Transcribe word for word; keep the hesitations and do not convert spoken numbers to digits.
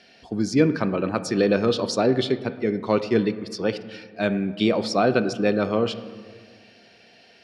improvisieren kann, weil dann hat sie Leyla Hirsch auf Seil geschickt, hat ihr gecallt, hier, leg mich zurecht, ähm, geh auf Seil, dann ist Leyla Hirsch